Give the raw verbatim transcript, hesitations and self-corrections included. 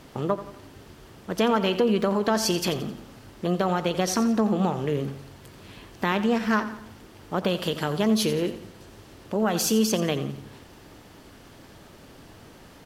忙碌，或者我哋都遇到好多事情，令到我哋嘅心都好忙亂。但喺呢一刻，我哋祈求恩主保惠師聖靈